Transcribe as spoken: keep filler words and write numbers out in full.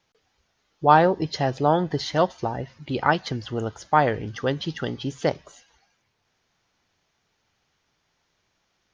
While it has long the shelf life, the items will expire in twenty twenty-six.